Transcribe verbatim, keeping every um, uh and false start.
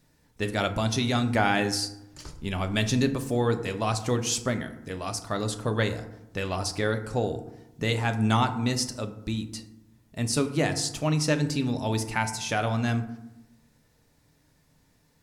They've got a bunch of young guys. You know, I've mentioned it before. They lost George Springer. They lost Carlos Correa. They lost Garrett Cole. They have not missed a beat. And so, yes, twenty seventeen will always cast a shadow on them.